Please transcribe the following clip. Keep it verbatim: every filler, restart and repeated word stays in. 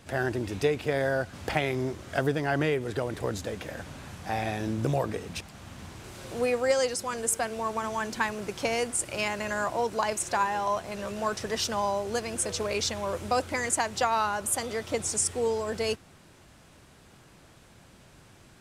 Parenting to daycare, paying, everything I made was going towards daycare and the mortgage. We really just wanted to spend more one-on-one time with the kids, and in our old lifestyle, in a more traditional living situation where both parents have jobs, send your kids to school or daycare.